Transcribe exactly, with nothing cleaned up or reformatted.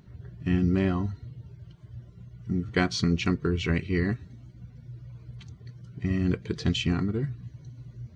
and male. We've got some jumpers right here and a potentiometer.